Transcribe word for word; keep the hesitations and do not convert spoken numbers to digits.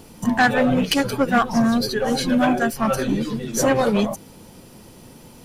Avenue quatre-vingt-onze du Régiment d'Infanterie, zéro huit,